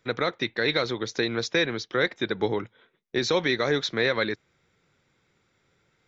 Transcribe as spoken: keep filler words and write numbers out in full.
praktika igasuguste investeerimisprojektide puhul ei sobi kahjuks meie valitsusele.